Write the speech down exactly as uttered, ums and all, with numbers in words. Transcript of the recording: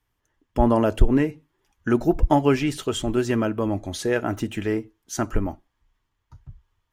Pendant la tournée, le groupe enregistre son deuxième album en concert intitulé simplement '.